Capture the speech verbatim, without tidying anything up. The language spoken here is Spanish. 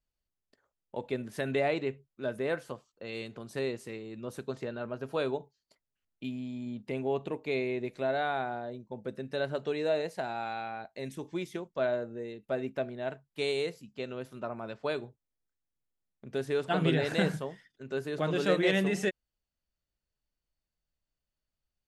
o que sean de aire, las de Airsoft. Eh, entonces eh, no se consideran armas de fuego. Y tengo otro que declara incompetente a las autoridades a- en su juicio para, de- para dictaminar qué es y qué no es un arma de fuego. Entonces ellos Ah, cuando mira. leen eso, entonces ellos Cuando cuando ellos leen vienen, eso, dice,